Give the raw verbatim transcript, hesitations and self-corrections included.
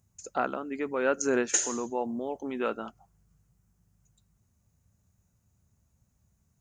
الان دیگه باید زرشک پلو با مرغ می دادن.